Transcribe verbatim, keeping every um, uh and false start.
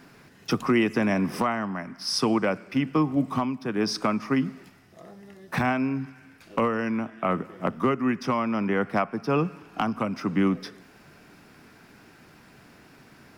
to create an environment so that people who come to this country can earn a, a good return on their capital and contribute